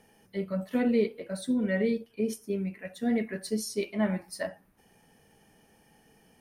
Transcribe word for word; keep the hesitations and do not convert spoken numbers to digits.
Ei kontrolli ega suuna riik Eesti immigratsiooniprotsessi enam üldse.